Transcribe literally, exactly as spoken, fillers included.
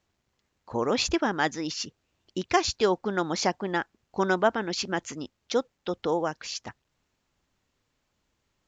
殺してはまずいし、生かしておくのも癪なこの馬場の始末にちょっと当惑した。